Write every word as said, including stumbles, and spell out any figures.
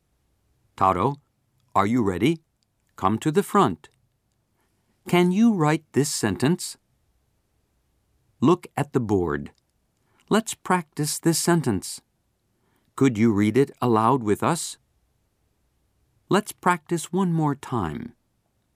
Taro, are you ready? Come to the front. Can you write this sentence? Look at the board. Let's practice this sentence. Could you read it aloud with us? Let's practice one more time.